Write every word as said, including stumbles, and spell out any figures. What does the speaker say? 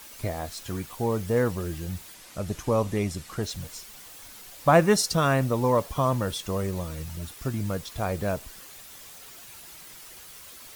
cast to record their version of the twelve Days of Christmas. By this time, the Laura Palmer storyline was pretty much tied up.